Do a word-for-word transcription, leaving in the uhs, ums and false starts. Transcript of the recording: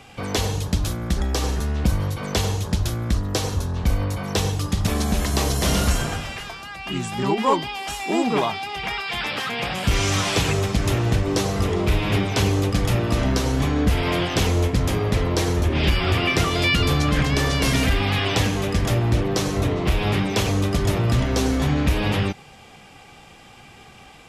Iz drugog ugla.